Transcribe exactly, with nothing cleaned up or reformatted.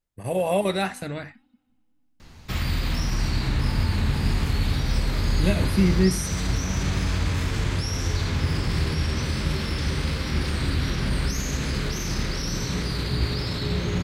ما هو هو ده احسن واحد. لا وفي لسه.